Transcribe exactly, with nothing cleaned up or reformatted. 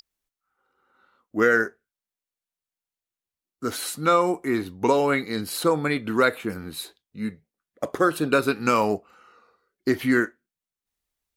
where the snow is blowing in so many directions, you a person doesn't know if you're